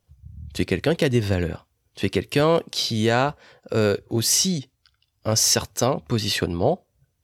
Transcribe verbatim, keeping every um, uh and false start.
Tu es quelqu'un qui a des valeurs. Tu es quelqu'un qui a euh, aussi un certain positionnement